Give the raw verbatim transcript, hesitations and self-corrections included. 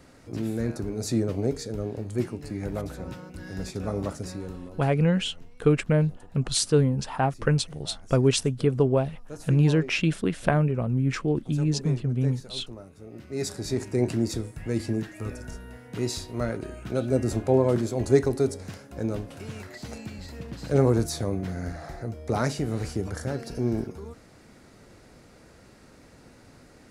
Neemt hem en dan zie je nog niks en dan ontwikkelt hij heel langzaam. En als je lang wacht, dan zie je hem. Wagoners, coachmen, and postilions have principles by which they give the way, and these are chiefly founded on mutual ease and convenience. Op het eerste gezicht denk je niet zo, weet je niet wat het is, maar net, net als een Polaroid, dus ontwikkelt het en dan, en dan wordt het zo'n uh, een plaatje wat je begrijpt. En